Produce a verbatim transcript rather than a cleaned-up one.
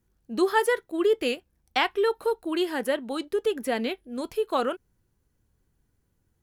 দুহাজার কুড়িতে এক লক্ষ কুড়ি হাজার বৈদ্যুতিক যানের নথিকরণ